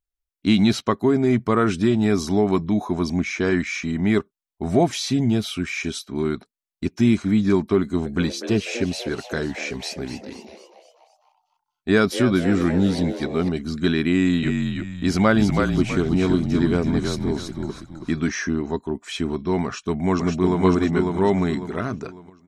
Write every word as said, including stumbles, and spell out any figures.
и неспокойные порождения злого духа, возмущающие мир, вовсе не существуют, и ты их видел только в блестящем, сверкающем сновидении. Я отсюда вижу низенький домик с галереей из маленьких почернелых деревянных столбов, идущую вокруг всего дома, чтобы можно было во время грома и града